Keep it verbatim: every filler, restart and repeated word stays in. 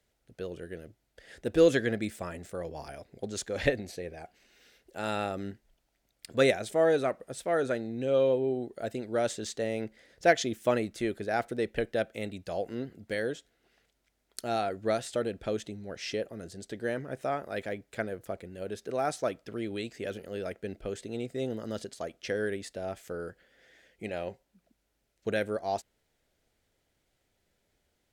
The Bills are going to the Bills are going to be fine for a while. We'll just go ahead and say that. Um, but yeah, as far as as far as I know, I think Russ is staying. It's actually funny too, because after they picked up Andy Dalton, Bears, uh, Russ started posting more shit on his Instagram. I thought, like, I kind of fucking noticed the last like three weeks he hasn't really like been posting anything unless it's like charity stuff or, you know, whatever. Awesome.